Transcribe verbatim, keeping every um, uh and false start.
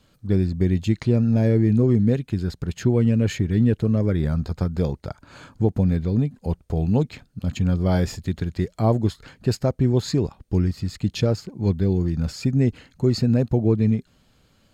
Glede berejikля najavi novi merki za sprečuvanje na širenjето на варијантата Делта. Во понеделник, од полноќ, значи на дваесет и трети август, ќе стапи во сила полициски час во делови на Сиднеј кои се најпогодени